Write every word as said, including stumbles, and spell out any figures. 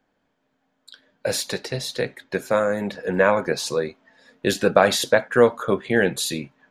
A statistic defined analogously is the bispectral coherency